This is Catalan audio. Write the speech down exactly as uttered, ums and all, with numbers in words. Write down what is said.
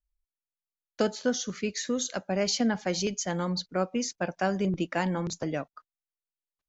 Tots dos sufixos apareixen afegits a noms propis per tal d'indicar noms de lloc.